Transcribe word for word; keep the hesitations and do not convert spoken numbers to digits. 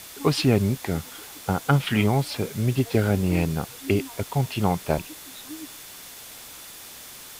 océanique à influence méditerranéenne et continentale.